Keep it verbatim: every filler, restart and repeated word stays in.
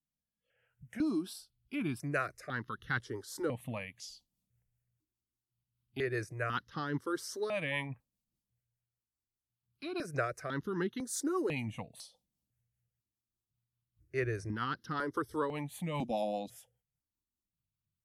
Goose, it is not time for catching snowflakes. It is not time for sledding. It is not time for making snow angels. It is not time for throwing snowballs.